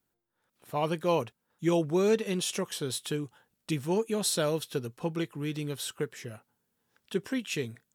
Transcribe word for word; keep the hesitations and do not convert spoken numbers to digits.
Father God, your word instructs us to devote yourselves to the public reading of Scripture, to preaching,